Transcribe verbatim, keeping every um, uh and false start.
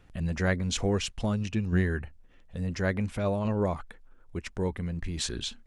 And the dragon's horse plunged and reared, and the dragon fell on a rock, which broke him in pieces.